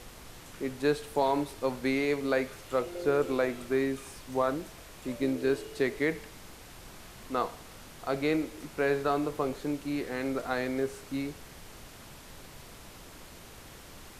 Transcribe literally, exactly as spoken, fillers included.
It just forms a wave like structure like this one. You can just check it. Now again press down the function key and the I N S key.